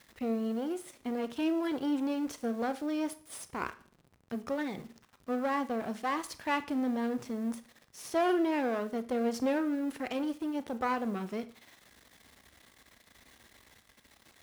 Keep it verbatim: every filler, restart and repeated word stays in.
Pyrenees, and I came one evening to the loveliest spot, a glen, or rather a vast crack in the mountains, so narrow that there was no room for anything at the bottom of it,